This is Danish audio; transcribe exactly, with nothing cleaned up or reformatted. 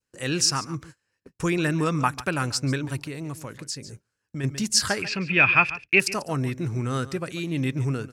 alle sammen på en eller anden måde magtbalancen mellem regeringen og Folketinget. Men de tre, som vi har haft efter år nitten hundrede, det var en i nitten